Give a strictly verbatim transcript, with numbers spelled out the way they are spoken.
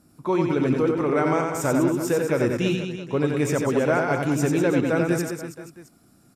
implementó el programa Salud Cerca de Ti, con el que se apoyará a quince mil habitantes